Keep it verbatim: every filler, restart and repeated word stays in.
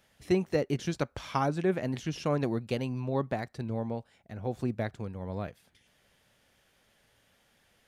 I think that it's just a positive, and it's just showing that we're getting more back to normal and hopefully back to a normal life.